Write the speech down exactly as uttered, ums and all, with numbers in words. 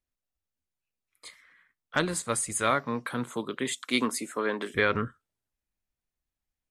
Alles, was Sie sagen, kann vor Gericht gegen Sie verwendet werden.